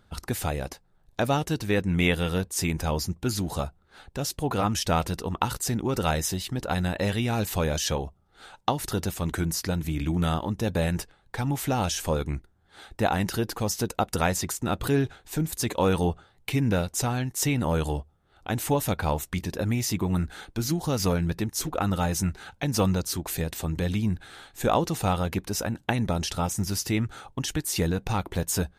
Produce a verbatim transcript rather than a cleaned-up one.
gefeiert. Erwartet werden mehrere Zehntausend Besucher. Das Programm startet um achtzehn Uhr dreißig mit einer Aerialfeuershow. Auftritte von Künstlern wie Luna und der Band Camouflage folgen. Der Eintritt kostet ab dreißigsten April fünfzig Euro, Kinder zahlen zehn Euro. Ein Vorverkauf bietet Ermäßigungen, Besucher sollen mit dem Zug anreisen, ein Sonderzug fährt von Berlin. Für Autofahrer gibt es ein Einbahnstraßensystem und spezielle Parkplätze.